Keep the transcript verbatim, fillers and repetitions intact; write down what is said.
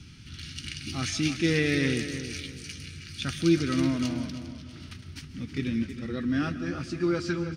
Así que ya fui, pero no, no, no quieren cargarme antes. Así que voy a hacer un